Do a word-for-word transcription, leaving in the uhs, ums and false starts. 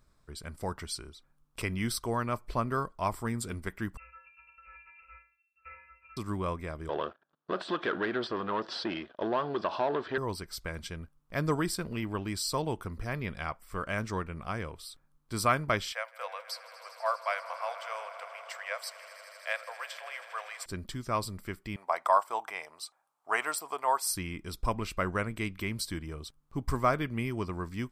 and fortresses. Can you score enough plunder, offerings, and victory? This is Ruel Gaviola. Let's look at Raiders of the North Sea, along with the Hall of Heroes expansion, and the recently released Solo Companion app for Android and iOS. Designed by Shem Phillips, with art by Mihaljo Dmitrievsky, and originally released in two thousand fifteen by Garphill Games, Raiders of the North Sea is published by Renegade Game Studios, who provided me with a review